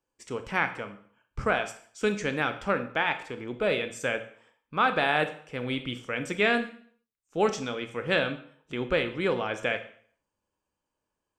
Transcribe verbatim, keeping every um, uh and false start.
to attack him. Pressed, Sun Quan now turned back to Liu Bei and said, "My bad, can we be friends again?" Fortunately for him, Liu Bei realized that